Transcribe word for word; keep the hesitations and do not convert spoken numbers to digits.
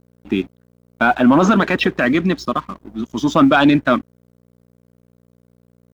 فالمناظر ما كانتش بتعجبني بصراحه، خصوصا بقى ان انت